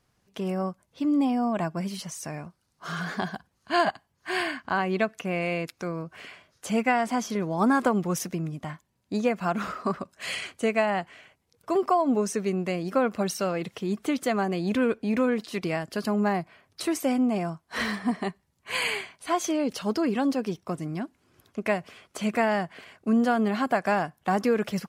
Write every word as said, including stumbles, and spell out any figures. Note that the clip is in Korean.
할게요. 힘내요 라고 해주셨어요. 아, 이렇게 또 제가 사실 원하던 모습입니다. 이게 바로 제가 꿈꿔온 모습인데 이걸 벌써 이렇게 이틀째 만에 이룰, 이룰 줄이야. 저 정말 출세했네요. 사실 저도 이런 적이 있거든요. 그러니까 제가 운전을 하다가 라디오를 계속